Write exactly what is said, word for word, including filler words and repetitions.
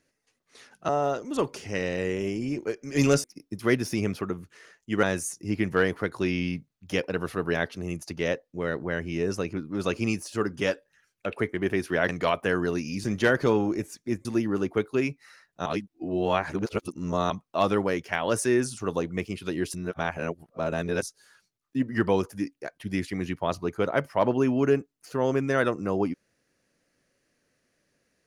Uh, it was okay. I mean, listen, it's great to see him sort of, you realize he can very quickly get whatever sort of reaction he needs to get where, where he is. Like, it was like he needs to sort of get a quick babyface reaction, got there really easy. And Jericho, it's it's really, really quickly. Uh, the other way Callis is, sort of like making sure that you're sitting at the end of this. You're both to the, to the extreme as you possibly could. I probably wouldn't throw him in there. I don't know what you